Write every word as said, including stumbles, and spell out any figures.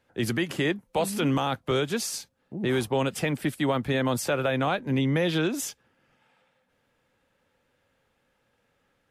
He's a big kid. Boston mm-hmm. Mark Burgess. Ooh. He was born at ten fifty-one p m on Saturday night, and he measures